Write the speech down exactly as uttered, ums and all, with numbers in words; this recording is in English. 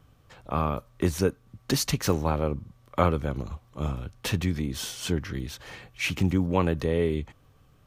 uh, is that this takes a lot of, out of Emma uh, to do these surgeries. She can do one a day.